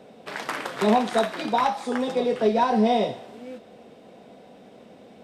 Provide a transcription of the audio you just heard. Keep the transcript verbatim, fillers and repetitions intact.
जब हम सबकी बात सुनने के लिए तैयार हैं